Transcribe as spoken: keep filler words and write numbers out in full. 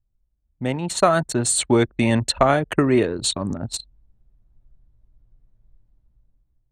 Many scientists work their entire careers on this.